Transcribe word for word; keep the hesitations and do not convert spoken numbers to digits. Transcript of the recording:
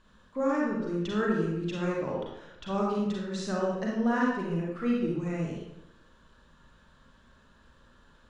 Probably dirty and bedraggled, talking to herself and laughing in a creepy way.